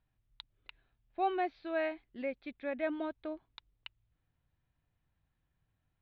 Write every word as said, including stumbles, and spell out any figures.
Ƒome sue le tsitre ɖe mɔto.